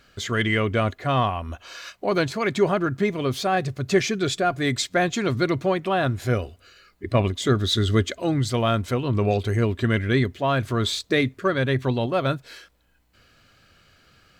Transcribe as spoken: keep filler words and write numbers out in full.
radio dot com. More than twenty-two hundred people have signed a petition to stop the expansion of Middle Point Landfill. Republic Services, which owns the landfill in the Walter Hill community, applied for a state permit April eleventh.